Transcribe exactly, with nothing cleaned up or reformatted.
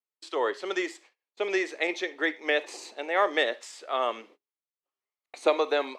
story. Some of these, some of these ancient Greek myths, and they are myths. Um, some of them